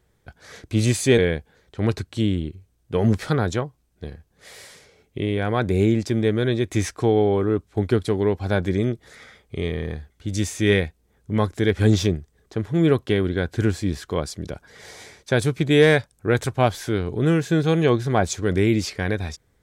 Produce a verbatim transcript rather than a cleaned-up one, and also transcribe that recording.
비지스에 정말 듣기 너무 편하죠. 네. 이 아마 내일쯤 되면 이제 디스코를 본격적으로 받아들인 예, 비지스의 음악들의 변신 참 흥미롭게 우리가 들을 수 있을 것 같습니다. 자, 조피디의 레트로팝스 오늘 순서는 여기서 마치고요. 내일 이 시간에 다시